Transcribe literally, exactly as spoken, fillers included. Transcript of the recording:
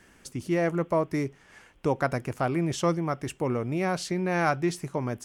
Στοιχεία έβλεπα ότι το κατακεφαλήν εισόδημα της Πολωνίας είναι αντίστοιχο με